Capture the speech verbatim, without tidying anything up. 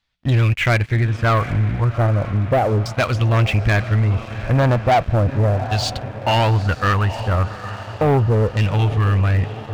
you know, try to figure this out and work on it, and that was that was the launching pad for me. And then at that point, yeah, just all of the early stuff over and over my